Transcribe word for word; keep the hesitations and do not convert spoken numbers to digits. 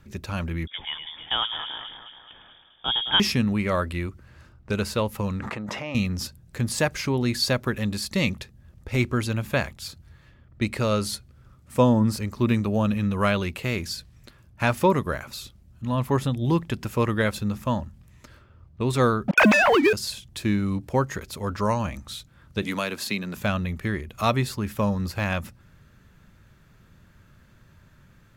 The time to be. In addition, we argue that a cell phone contains conceptually separate and distinct papers and effects, because phones, including the one in the Riley case, have photographs, and law enforcement looked at the photographs in the phone. Those are to portraits or drawings that you might have seen in the founding period. Obviously, phones have